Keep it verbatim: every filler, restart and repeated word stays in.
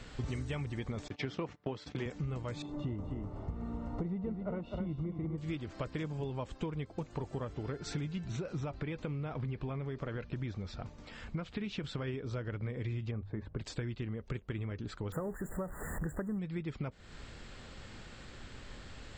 Будним дням в девятнадцать часов после новостей. Президент России Дмитрий Медведев потребовал во вторник от прокуратуры следить за запретом на внеплановые проверки бизнеса. На встрече в своей загородной резиденции с представителями предпринимательского сообщества господин Медведев напомнил,